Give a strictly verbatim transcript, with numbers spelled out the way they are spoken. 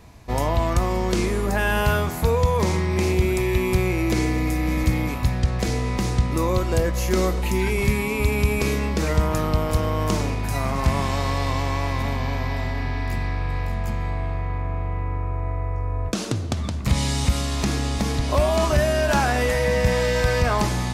Want all you have for me, Lord, let your kingdom come. Oh,